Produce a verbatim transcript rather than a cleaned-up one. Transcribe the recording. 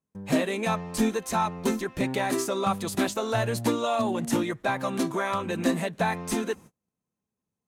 Heading up to the top with your pickaxe aloft, you'll smash the letters below until you're back on the ground, and then head back to the